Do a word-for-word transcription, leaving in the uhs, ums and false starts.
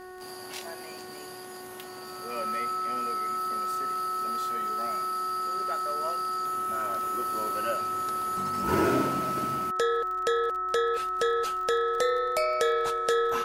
My name Nate. Well, Nate, you don't look like you from the city. Let me show you around. We about to walk? Nah, look over there.